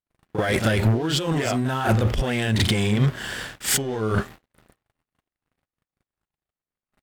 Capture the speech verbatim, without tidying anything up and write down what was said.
right? Like Warzone yeah. was not the planned game for